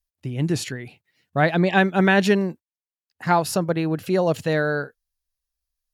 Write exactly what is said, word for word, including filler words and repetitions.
the industry, right? I mean, I imagine how somebody would feel if they're